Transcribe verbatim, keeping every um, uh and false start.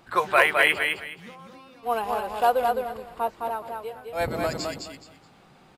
Go, baby. baby. Want to have a southern hospitality dinner? However much you